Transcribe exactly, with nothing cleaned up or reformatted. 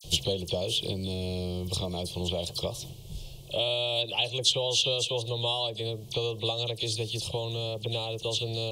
We spelen thuis en uh, we gaan uit van onze eigen kracht. Uh, eigenlijk zoals, uh, zoals normaal. Ik denk dat het belangrijk is dat je het gewoon uh, benadert als een... Uh,